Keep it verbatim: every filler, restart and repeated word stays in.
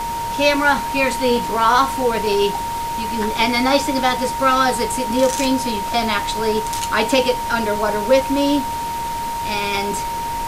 camera. Here's the bra for the, you can, and the nice thing about this bra is it's neoprene, so you can actually, I take it underwater with me, and